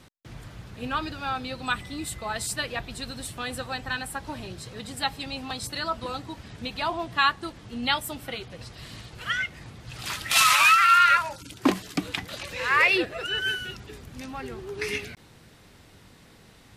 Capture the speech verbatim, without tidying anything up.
Em nome do meu amigo Marquinhos Costa e a pedido dos fãs, eu vou entrar nessa corrente. Eu desafio minha irmã Estrela Blanco, Miguel Roncato e Nelson Freitas. Ai! Me molhou.